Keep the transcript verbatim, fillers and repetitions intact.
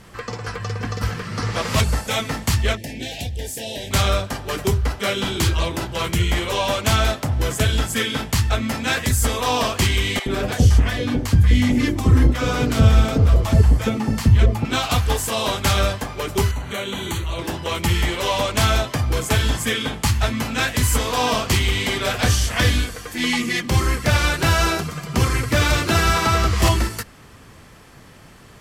تقدم يا ابن أقصانا ودك الأرض نيرانا وزلزل أمن إسرائيل أشعل فيه بركانا. تقدم يا ابن أقصانا ودك الأرض نيرانا وزلزل أمن إسرائيل أشعل فيه بركانا.